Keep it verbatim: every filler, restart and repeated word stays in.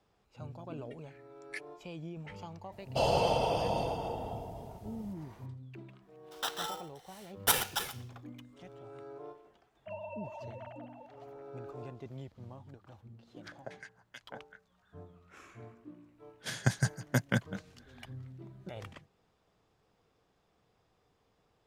Sao không có cái lỗ vậy? Xe diêm sao không có cái, cái... Uh. Sao có cái lỗ khóa vậy? Chết rồi. Uh, xe này. Mình không danh trên nghiệp mình mới không được đâu. Xe này khó. Đèn.